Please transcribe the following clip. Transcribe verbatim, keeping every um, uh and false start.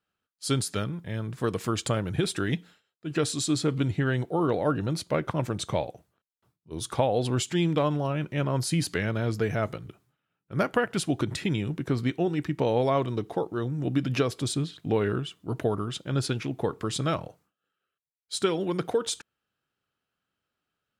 Since then, and for the first time in history, the justices have been hearing oral arguments by conference call. Those calls were streamed online and on C-SPAN as they happened. And that practice will continue because the only people allowed in the courtroom will be the justices, lawyers, reporters, and essential court personnel. Still, when the courts